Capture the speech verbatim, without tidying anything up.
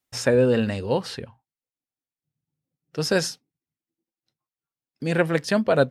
sede del negocio. Entonces, mi reflexión para